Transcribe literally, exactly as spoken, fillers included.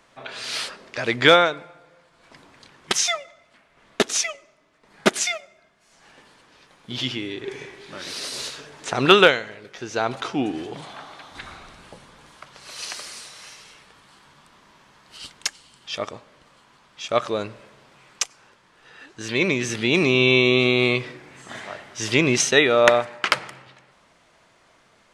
Got a gun. Yeah. Time to learn, because I'm cool. Shuckle. Shuckling. Zvini, Zvini. Zvini, say ya.